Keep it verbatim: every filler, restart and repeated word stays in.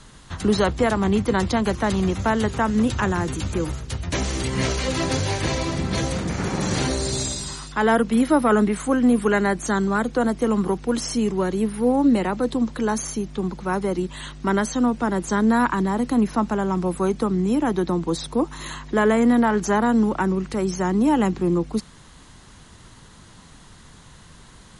lozam-piaramanidina nitranga tany Nepal tamin'ny alahady teo. Alarobia fa valo ambin'ny folo ny volana janoary taona telo amby roapolo sy roa arivo miaraba tomboky lasy sy tomboky vavy ary manasanao mpanajana anaraka ny fampalalam-baovao eto amin'ny Radio Don Bosco. Lalaina Naljara no anolotra izany Alain Bruno.